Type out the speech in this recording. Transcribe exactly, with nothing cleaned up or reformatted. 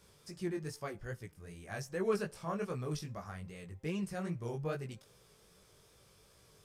executed this fight perfectly, as there was a ton of emotion behind it, Bane telling Boba that he